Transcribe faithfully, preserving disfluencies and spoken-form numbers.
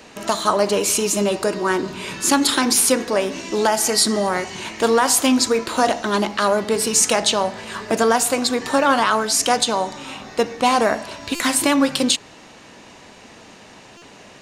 The holiday season a good one. Sometimes simply less is more. The less things we put on our busy schedule, or the less things we put on our schedule, the better, because then we can